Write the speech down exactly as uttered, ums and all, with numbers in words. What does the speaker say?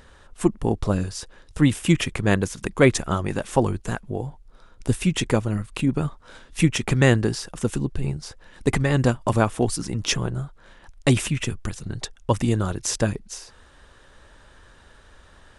Football players, three future commanders of the greater army that followed that war, the future governor of Cuba, future commanders of the Philippines, the commander of our forces in China, a future president of the United States.